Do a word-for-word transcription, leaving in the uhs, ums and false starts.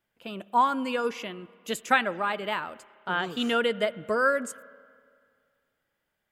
on the ocean, just trying to ride it out. Uh, he noted that birds